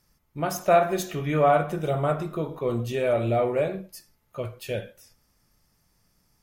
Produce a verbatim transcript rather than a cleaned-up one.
Más tarde estudió arte dramático con Jean Laurent Cochet.